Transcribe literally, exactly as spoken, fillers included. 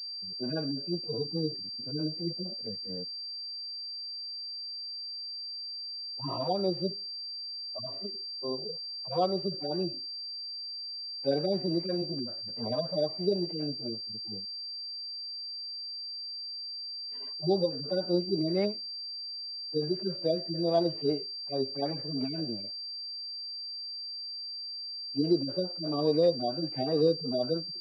Tener liquito, tener liquito, este, हवा में से काफी तो हवा में से पानी टरबाइन से निकलने के लिए तो हवा से ऑक्सीजन निकलने के लिए वो बताते हैं कि मैंने सर्जिकल स्ट्राइक करने वाले थे का एक्सपेरिमेंट को ध्यान दिया। यदि बसंत का माहौल है, बादल छाए हुए तो बादल